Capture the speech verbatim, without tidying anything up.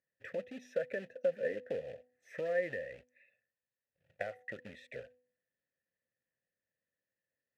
twenty-second of April, Friday, after Easter.